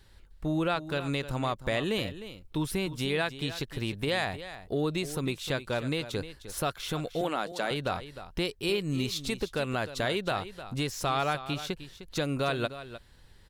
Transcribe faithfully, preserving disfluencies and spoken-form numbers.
पूरा करने थमां पैह्‌लें तुसें जेह्‌ड़ा किश खरीदेआ ऐ ओह्‌दी समीक्षा करने च सक्षम होना चाहिदा ते एह् निश्चत करना चाहिदा जे सारा किश चंगा लग्गा।